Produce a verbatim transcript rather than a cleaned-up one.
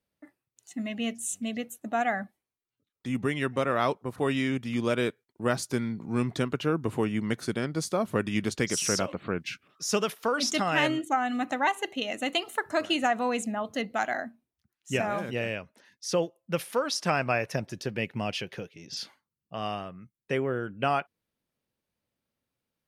So maybe it's maybe it's the butter. Do you bring your butter out before you, do you let it rest in room temperature before you mix it into stuff, or do you just take it straight so, out the fridge? So the first time... It depends time, on what the recipe is. I think for cookies, I've always melted butter. Yeah, so. yeah, yeah. So the first time I attempted to make matcha cookies, um, they were not